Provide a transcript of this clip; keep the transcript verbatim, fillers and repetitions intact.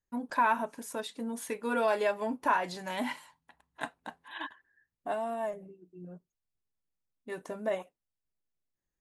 Um carro, a pessoa acho que não segurou ali à vontade, né? Ai, meu Deus. Eu também.